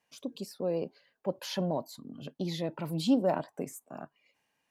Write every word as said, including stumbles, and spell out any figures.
sztuki swojej pod przemocą i że prawdziwy artysta